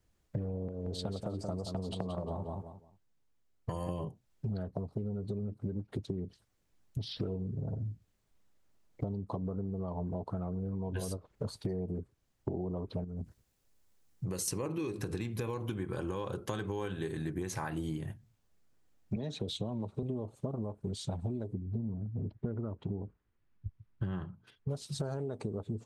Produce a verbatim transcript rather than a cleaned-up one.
آه، سنة تالتة مثلا وسنة رابعة. اه. يعني كانوا في بينزلوا تدريب كتير، بس آه، كانوا مكبرين دماغهم أو كانوا عاملين الموضوع بس ده اختياري في أولى وتانية. بس برضو التدريب ده برضو بيبقى اللي هو الطالب هو اللي, اللي بيسعى ليه يعني. ماشي، بس هو المفروض يوفر لك ويسهل لك الدنيا، أنت كده كده هتروح، آه. بس سهل لك يبقى في